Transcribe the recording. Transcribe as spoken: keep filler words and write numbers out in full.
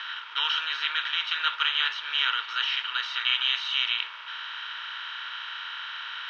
должен незамедлительно принять меры в защиту населения Сирии.